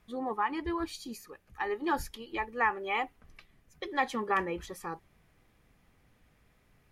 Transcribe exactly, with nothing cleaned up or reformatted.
Rozumowanie było ścisłe, ale wnioski, jak dla mnie, zbyt naciągane i przesadne.